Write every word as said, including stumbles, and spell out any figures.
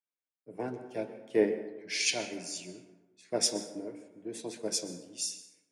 vingt-quatre quai de Charisieux, soixante-neuf, deux cent soixante-dix